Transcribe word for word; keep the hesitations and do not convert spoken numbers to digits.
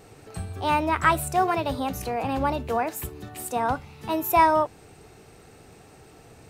And I still wanted a hamster, and I wanted dwarfs still. And so